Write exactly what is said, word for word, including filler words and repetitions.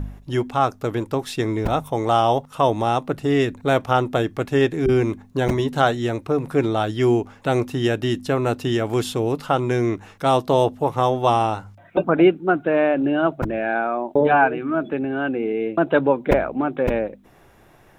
อยู่ภาคตะวันตกเฉียงเหนือของลาวเข้ามาประเทศและผ่านไปประเทศอื่นยังมีท่าเอียงเพิ่มขึ้นหลายอยู่ดังที่อดีตเจ้าหน้าที่อาวุโสท่านหนึ่งกล่าวต่อพวกเฮาว่าผลิตมาแต่เนื้อพุ่นแล้วยานี่มาแต่เนื้อนี่มาแต่บ่อแก้วมาแต่